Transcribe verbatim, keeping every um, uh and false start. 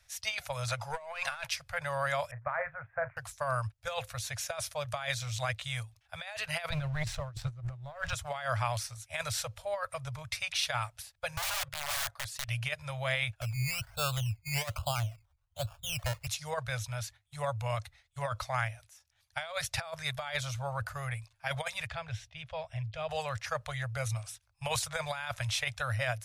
Stifel is a growing entrepreneurial, advisor-centric firm built for successful advisors like you. Imagine having the resources of the largest wirehouses and the support of the boutique shops, but not a bureaucracy to get in the way of you serving your clients. At Stifel, it's your business, your book, your clients. I always tell the advisors we're recruiting, I want you to come to Stifel and double or triple your business. Most of them laugh and shake their heads.